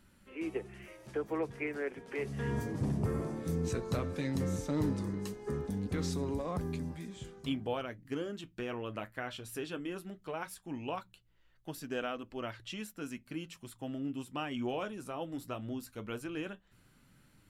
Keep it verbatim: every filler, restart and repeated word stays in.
Gira, então eu coloquei no L P. Você tá pensando que eu sou Loki, bicho? Embora a grande pérola da caixa seja mesmo um clássico Loki, considerado por artistas e críticos como um dos maiores álbuns da música brasileira,